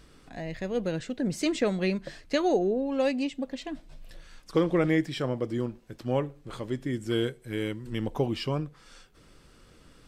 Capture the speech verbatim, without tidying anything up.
חבר'ה ברשות המיסים שאומרים, תראו, הוא לא הגיש בקשה. אז קודם כל אני הייתי שם בדיון אתמול, וחוויתי את זה אה, ממקור ראשון.